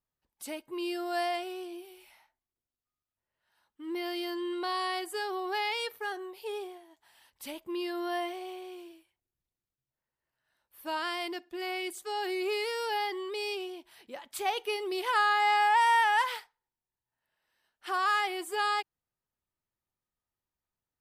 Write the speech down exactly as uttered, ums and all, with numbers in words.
Take me away, million miles away from here. Take me away, find a place for you and me. You're taking me higher, high as I